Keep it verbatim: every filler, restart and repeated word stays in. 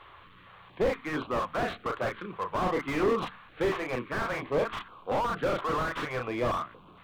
Pick is the best protection for barbecues, fishing and camping trips, or just relaxing in the yard.